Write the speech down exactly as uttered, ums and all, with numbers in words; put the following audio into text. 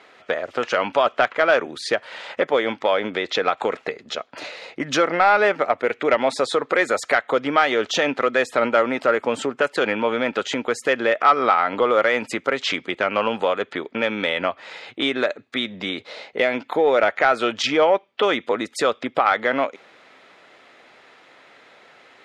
aperto, cioè un po' attacca la Russia e poi un po' invece la corteggia. Il Giornale, apertura mossa sorpresa, scacco a Di Maio, il centro-destra andrà unito alle consultazioni, il Movimento cinque Stelle all'angolo, Renzi precipita, non lo vuole più nemmeno il P D. E ancora caso G otto, i poliziotti pagano.